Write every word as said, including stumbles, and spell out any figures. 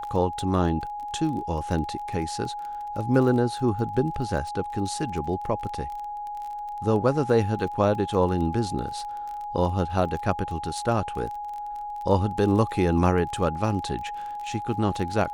called to mind two authentic cases of milliners who had been possessed of considerable property, though whether they had acquired it all in business, or had had a capital to start with, or had been lucky and married to advantage, she could not exactly